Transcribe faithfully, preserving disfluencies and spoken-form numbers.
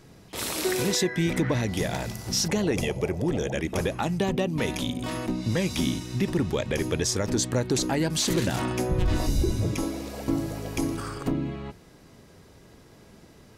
Resepi kebahagiaan, segalanya bermula daripada anda dan Maggi. Maggi diperbuat daripada seratus peratus ayam sebenar.